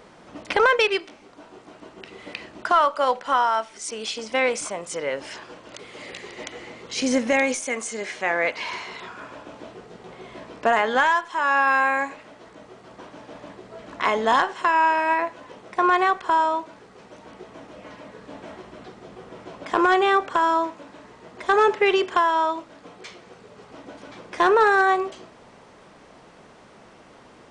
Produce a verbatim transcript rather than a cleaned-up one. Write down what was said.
Come on, baby. Cocoa Puff. See, she's very sensitive. She's a very sensitive ferret. But I love her. I love her. Come on out, Po. Come on out, Po. Come on, pretty Po. Come on.